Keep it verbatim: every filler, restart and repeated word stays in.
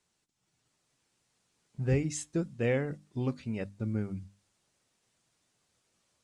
They stood there looking at the moon.